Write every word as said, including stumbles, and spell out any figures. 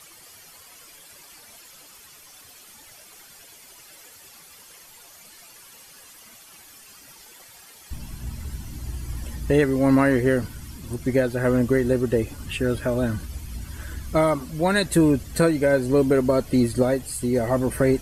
Hey everyone, Mario here. Hope you guys are having a great Labor Day. Sure as hell am. Um, wanted to tell you guys a little bit about these lights, the uh, Harbor Freight